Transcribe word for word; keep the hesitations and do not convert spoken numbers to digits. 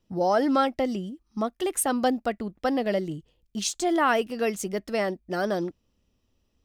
ವಾಲ್ಮಾರ್ಟಲ್ಲಿ ಮಕ್ಳಿಗ್ ಸಂಬಂಧಪಟ್ ಉತ್ಪನ್ನಗಳಲ್ಲಿ ಇಷ್ಟೆಲ್ಲ ಆಯ್ಕೆಗಳ್ ಸಿಗತ್ವೆ ಅಂತ ನಾನ್ ಅನ್ಕೊಂಡಿರ್ಲಿಲ್ಲ.